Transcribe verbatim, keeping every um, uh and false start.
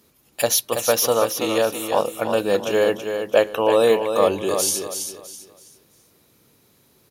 as Professor of the Year for undergraduate baccalaureate colleges.